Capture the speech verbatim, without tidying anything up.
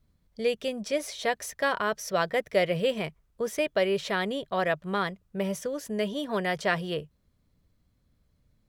लेकिन जिस शख्स का आप स्वागत कर रहे हैं, उसे परेशानी और अपमान महसूस नहीं होना चाहिए।